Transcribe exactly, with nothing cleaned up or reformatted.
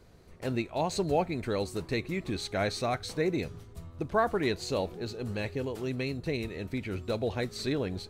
and the awesome walking trails that take you to Sky Sox Stadium. The property itself is immaculately maintained and features double height ceilings